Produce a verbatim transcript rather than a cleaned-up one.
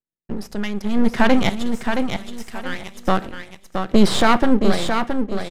to maintain the cutting edge, the cutting edge, covering its body. These sharpened blades, sharpened blades.